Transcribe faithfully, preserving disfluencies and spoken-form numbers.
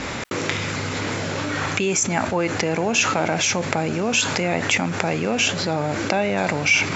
песня ой ты рожь хорошо поешь ты о чем поешь золотая рожь